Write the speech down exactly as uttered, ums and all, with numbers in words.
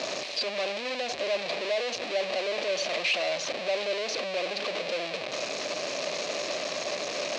Sus mandíbulas eran musculares y altamente desarrolladas, dándoles un mordisco potente.